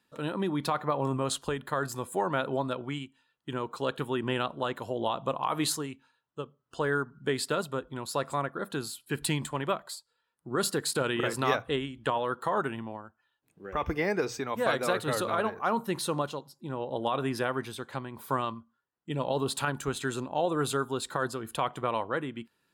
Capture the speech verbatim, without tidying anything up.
I mean, we talk about one of the most played cards in the format, one that we, you know, collectively may not like a whole lot, but obviously the player base does. But, you know, Cyclonic Rift is fifteen, twenty bucks. Rhystic Study right, is not yeah. a dollar card anymore. Right. Propaganda's, you know, yeah, exactly. So I don't, I don't think so much, you know, a lot of these averages are coming from, you know, all those time twisters and all the reserve list cards that we've talked about already.